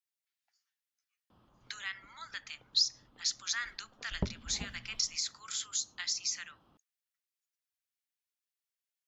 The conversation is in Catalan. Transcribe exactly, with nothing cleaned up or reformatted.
Durant molt de temps es posà en dubte l'atribució d'aquests discursos a Ciceró.